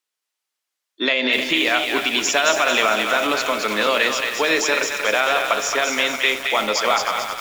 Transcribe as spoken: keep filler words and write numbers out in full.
La energía utilizada para levantar los contenedores puede ser recuperada parcialmente cuando se bajan.